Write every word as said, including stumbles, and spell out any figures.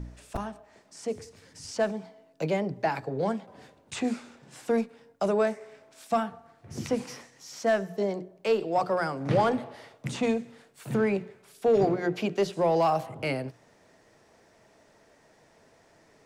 five, six, seven. Again, back one, two, three, other way. Five, six, seven, eight. Walk around. One, two, three, four. We repeat this roll off and